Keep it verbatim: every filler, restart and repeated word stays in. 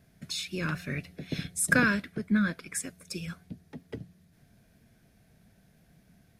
she offered, Scott would not accept the deal.